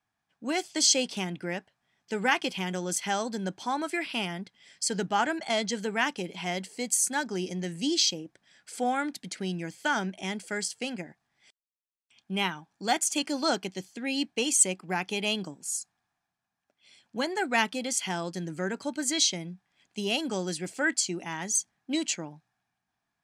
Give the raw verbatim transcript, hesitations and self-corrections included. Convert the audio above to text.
With the shake hand grip, the racket handle is held in the palm of your hand so the bottom edge of the racket head fits snugly in the V shape formed between your thumb and first finger. Now, let's take a look at the three basic racket angles. When the racket is held in the vertical position, the angle is referred to as neutral.